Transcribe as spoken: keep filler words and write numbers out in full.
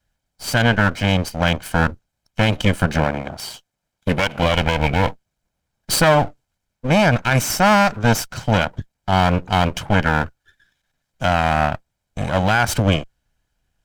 Senator James Lankford, thank you for joining us. You bet, glad to be able to do it. So, man, I saw this clip on, on Twitter uh, last week.